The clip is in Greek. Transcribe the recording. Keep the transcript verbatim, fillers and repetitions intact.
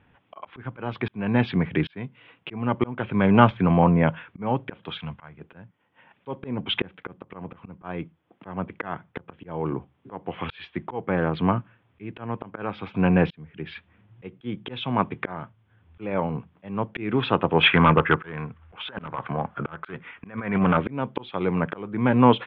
αφού είχα περάσει και στην ενέσιμη χρήση και ήμουν πλέον καθημερινά στην Ομόνοια με ό,τι αυτό συνεπάγεται, τότε είναι που σκέφτηκα ότι τα πράγματα έχουν πάει πραγματικά κατά διαόλου. Το αποφασιστικό πέρασμα ήταν όταν πέρασα στην ενέσιμη χρήση. Εκεί και σωματικά πλέον, ενώ τηρούσα τα προσχήματα πιο πριν, ως ένα βαθμό, εντάξει. Ναι, μεν ήμουν αδύνατος, αλλά ήμουν καλοντημένος,